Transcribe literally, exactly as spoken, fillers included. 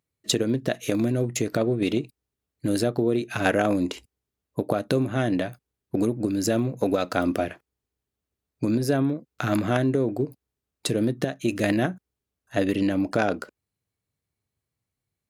kilomita emwe n'obucweka bubiri nooza kuba ori aha rawundi, okwate omuhanda ogurikugumizamu ogwa Kampala. Gumizamu aha muhanda ogu kilomita igana abiri na mukaaga.